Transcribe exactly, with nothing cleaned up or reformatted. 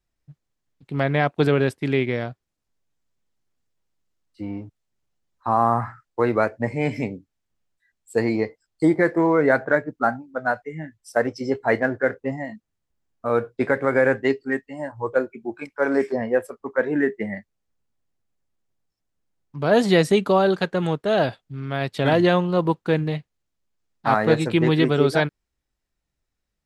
कि मैंने आपको जबरदस्ती ले गया। जी हाँ, कोई बात नहीं। सही है। ठीक है, तो यात्रा की प्लानिंग बनाते हैं, सारी चीजें फाइनल करते हैं, और टिकट वगैरह देख लेते हैं, होटल की बुकिंग कर लेते हैं, यह सब तो कर ही लेते हैं। बस जैसे ही कॉल खत्म होता है मैं चला हम्म। जाऊंगा बुक करने। हाँ, आपका यह सब क्योंकि देख मुझे लीजिएगा। भरोसा